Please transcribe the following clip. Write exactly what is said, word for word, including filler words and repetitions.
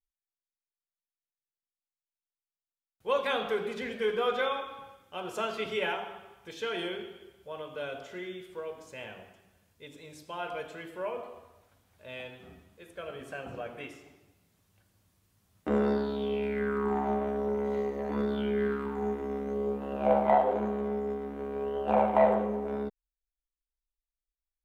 Welcome to Didgeridoo Dojo. I'm Sanshi here to show you one of the tree frog sound. It's inspired by tree frog and it's gonna be sounds like this.